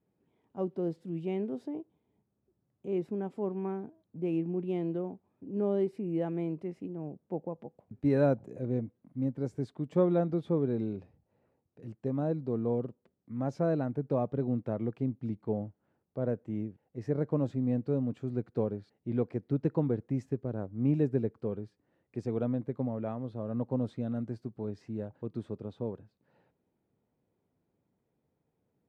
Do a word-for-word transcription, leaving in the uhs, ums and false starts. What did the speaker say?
Autodestruyéndose es una forma de ir muriendo, no decididamente, sino poco a poco. Piedad, a ver, mientras te escucho hablando sobre el, el tema del dolor, más adelante te voy a preguntar lo que implicó para ti ese reconocimiento de muchos lectores y lo que tú te convertiste para miles de lectores que seguramente, como hablábamos ahora, no conocían antes tu poesía o tus otras obras.